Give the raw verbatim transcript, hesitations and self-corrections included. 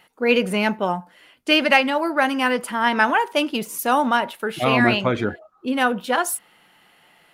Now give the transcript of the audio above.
Great example. David, I know we're running out of time. I want to thank you so much for sharing. Oh, my pleasure. You know, just